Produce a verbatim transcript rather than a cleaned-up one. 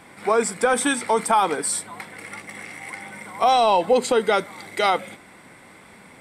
Was it Duchess or Thomas? Oh, looks like I got got